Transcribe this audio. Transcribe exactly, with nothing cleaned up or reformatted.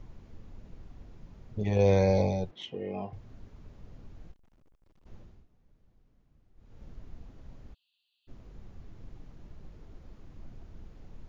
Yeah, true.